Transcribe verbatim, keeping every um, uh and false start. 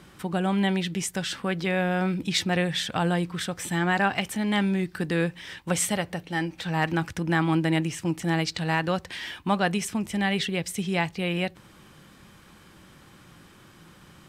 fogalom nem is biztos, hogy ö, ismerős a laikusok számára. Egyszerűen nem működő, vagy szeretetlen családnak tudnám mondani a diszfunkcionális családot. Maga a diszfunkcionális, ugye pszichiátriai ért,